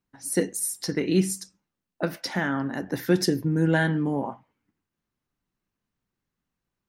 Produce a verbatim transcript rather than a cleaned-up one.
sits to the east of town at the foot of Moulin Moor.